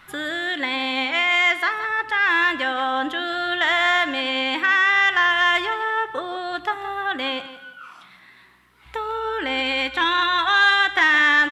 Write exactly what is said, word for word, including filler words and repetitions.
自来上张江住了没哈啦又不到来，都来张。